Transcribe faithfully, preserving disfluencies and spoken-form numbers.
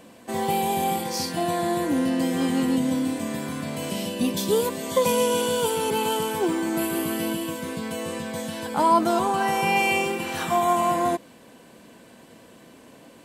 Listening, you keep leading me all the way.